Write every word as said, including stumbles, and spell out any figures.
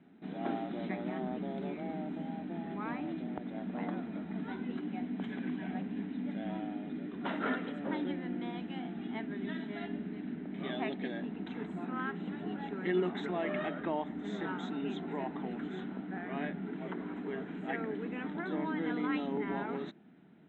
gigantic ears. Why? Well, because I'm vegan. I like to eat them. So it's kind of a mega evolution. Yeah, look at it. It looks like a goth Simpsons rock horse, right? With, so like, we're going to put them on the light now.